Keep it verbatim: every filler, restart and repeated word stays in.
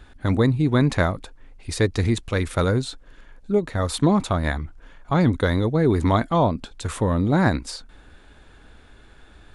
And when he went out, he said to his playfellows, "Look how smart I am. I am going away with my aunt to foreign lands."